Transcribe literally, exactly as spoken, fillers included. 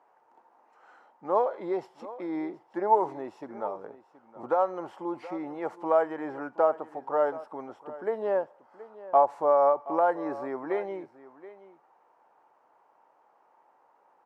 Но есть и тревожные сигналы. В данном случае не в плане результатов украинского наступления, а в плане заявлений